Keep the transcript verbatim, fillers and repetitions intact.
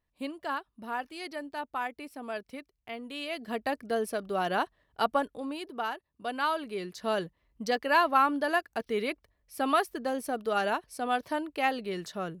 हिनका भारतीय जनता पार्टी समर्थित एन.डी.ए. घटक दलसब द्वारा अपन उम्मीदवार बनाओल गेल छल जकरा वामदलक अतिरिक्त समस्त दलसब द्वारा समर्थन कयल गेल छल।